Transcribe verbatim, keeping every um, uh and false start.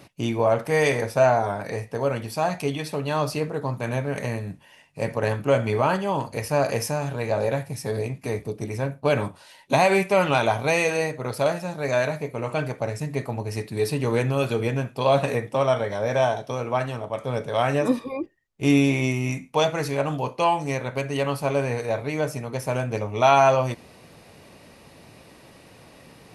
Igual que, o sea, este, bueno, yo sabes que yo he soñado siempre con tener en, eh, por ejemplo, en mi baño, esa- esas regaderas que se ven, que, que utilizan, bueno, las he visto en la- las redes, pero sabes esas regaderas que colocan que parecen que como que si estuviese lloviendo, lloviendo en toda, en toda la regadera, todo el baño, en la parte donde te bañas. Ujú. Y puedes presionar un botón y de repente ya no sale de, de arriba, sino que salen de los lados.